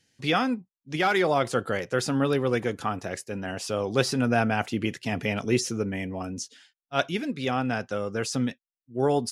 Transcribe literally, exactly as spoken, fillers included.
Beyond, the audio logs are great. There's some really, really good context in there. So listen to them after you beat the campaign, at least to the main ones. Uh, even beyond that, though, there's some worlds